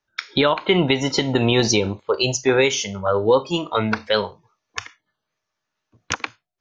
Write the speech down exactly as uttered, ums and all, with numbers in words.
He often visited the museum for inspiration while working on the film.